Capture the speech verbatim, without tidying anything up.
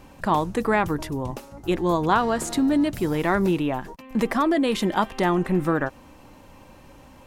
called the grabber tool. It will allow us to manipulate our media. The combination up-down converter